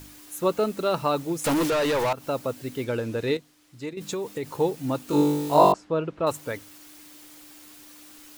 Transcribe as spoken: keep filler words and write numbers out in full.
ಸ್ವತಂತ್ರ ಹಾಗೂ ಸಮುದಾಯ ವಾರ್ತಾ ಪತ್ರಿಕೆಗಳೆಂದರೆ ಜೆರಿಚೋ ಎಖೋ ಮತ್ತು ಆಕ್ಸ್ಫರ್ಡ್ ಪ್ರಾಸ್ಪೆಕ್ಟ್.